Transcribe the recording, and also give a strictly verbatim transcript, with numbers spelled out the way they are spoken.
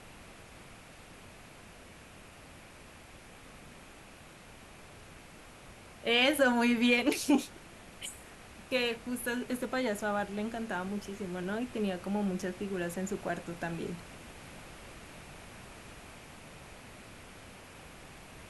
Eso, muy bien. Que justo este payaso a Bart le encantaba muchísimo, ¿no? Y tenía como muchas figuras en su cuarto también.